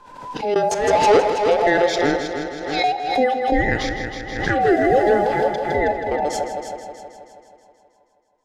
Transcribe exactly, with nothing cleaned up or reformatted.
Forecast.